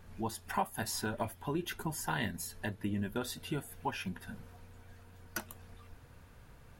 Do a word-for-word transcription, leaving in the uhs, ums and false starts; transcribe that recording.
was professor of political science at the University of Washington.